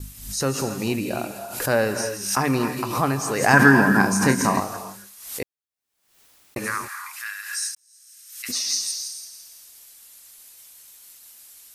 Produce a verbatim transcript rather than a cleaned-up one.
social media, because, I mean, honestly, everyone has TikTok. It, because it's